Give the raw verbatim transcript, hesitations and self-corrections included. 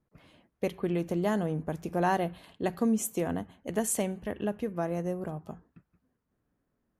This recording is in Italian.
Per quello italiano, in particolare, la commistione è da sempre la più varia d'Europa.